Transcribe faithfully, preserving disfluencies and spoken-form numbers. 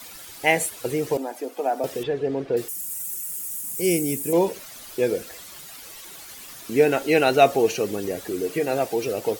ezt az információt továbbadta, és ezért mondta, hogy én Jitró, jövök. Jön, a, jön az apósod, mondja a küldött. Jön az apósod, akkor